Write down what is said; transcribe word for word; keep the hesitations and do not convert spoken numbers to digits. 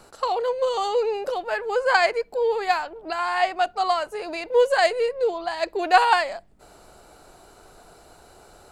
เขานะมึงเขาเป็นผู้ชายที่กูอยากได้มาตลอดชีวิตผู้ชายที่ดูแลกูได้อะ